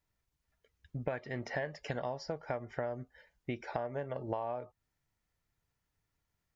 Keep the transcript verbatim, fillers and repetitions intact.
But intent can also come from the common law